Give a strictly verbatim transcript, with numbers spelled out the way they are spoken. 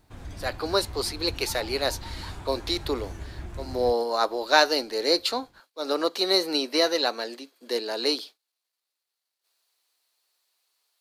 O sea, ¿cómo es posible que salieras con título como abogado en derecho cuando no tienes ni idea de la maldi- de la ley?